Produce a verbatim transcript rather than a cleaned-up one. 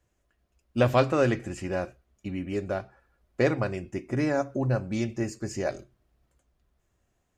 La falta de electricidad y vivienda permanente crea un ambiente especial.